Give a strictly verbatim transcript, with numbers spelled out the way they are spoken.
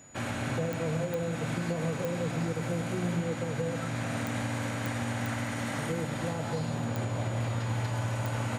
Kijk nog heel even, misschien nog als enige hier de contour neer kan zetten. Deze plaatsen.